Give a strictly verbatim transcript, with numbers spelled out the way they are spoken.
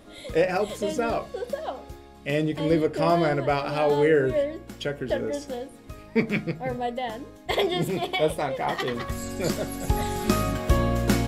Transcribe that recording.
It helps us it out. Helps us out. And you can and leave you a can comment about how weird, weird Checkers, Checkers is. is. Or my dad. Just That's not copying.